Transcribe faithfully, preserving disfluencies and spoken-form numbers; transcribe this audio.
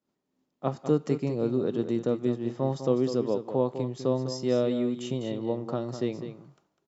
after taking a look at the database we found stories about Quah Kim Song Seah Eu Chin and Wong Kan Seng